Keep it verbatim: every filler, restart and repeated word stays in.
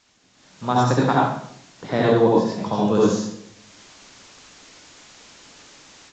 Mastercard, Pedal Works and Converse